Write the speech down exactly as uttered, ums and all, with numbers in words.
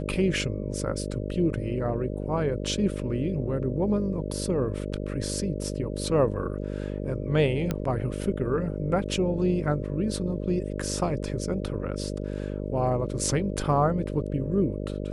qualifications as to beauty are required chiefly where the woman observed precedes the observer, and may, by her figure, naturally and reasonably excite his interest, while at the same time it would be rude